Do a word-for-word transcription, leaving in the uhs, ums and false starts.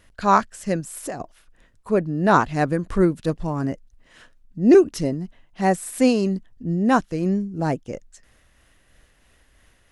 Cox himself could not have improved upon it. Newton has seen nothing like it.